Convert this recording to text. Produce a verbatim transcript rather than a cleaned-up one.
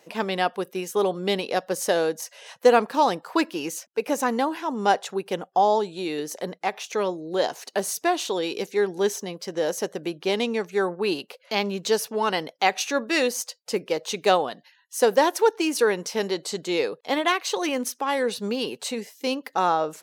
coming up with these little mini episodes that I'm calling quickies because I know how much we can all use an extra lift, especially if you're listening to this at the beginning of your week and you just want an extra boost to get you going. So that's what these are intended to do. And it actually inspires me to think of